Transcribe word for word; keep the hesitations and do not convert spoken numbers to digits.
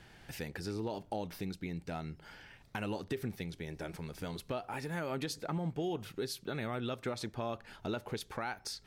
I think, because there's a lot of odd things being done and a lot of different things being done from the films. But I don't know, I'm just, I'm on board. It's, I don't know, I love Jurassic Park. I love Chris Pratt.